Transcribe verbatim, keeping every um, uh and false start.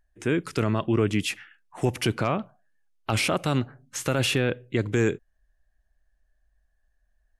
która ma urodzić chłopczyka, a szatan stara się jakby